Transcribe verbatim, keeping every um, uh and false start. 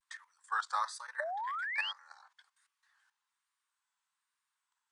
to the first oscillator to take it down an octave.